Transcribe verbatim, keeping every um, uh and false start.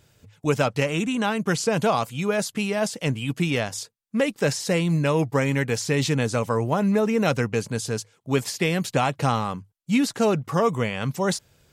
with up to eighty-nine percent off U S P S and U P S. Make the same no-brainer decision as over one million other businesses with Stamps dot com. Use code PROGRAM for...